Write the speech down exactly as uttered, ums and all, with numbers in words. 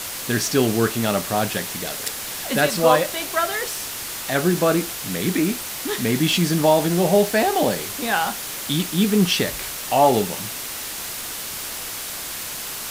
they're still working on a project together. Is That's it both why Big Brothers? Everybody, maybe. Maybe she's involving the whole family. Yeah. E- even Chick. All of them.